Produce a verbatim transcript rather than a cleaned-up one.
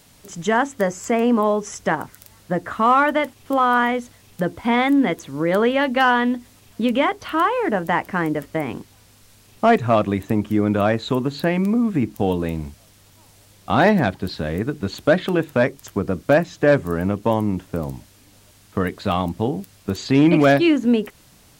It's just the same old stuff. The car that flies, the pen that's really a gun. You get tired of that kind of thing. I'd hardly think you and I saw the same movie, Pauline. I have to say that the special effects were the best ever in a Bond film. For example, the scene where... Excuse me.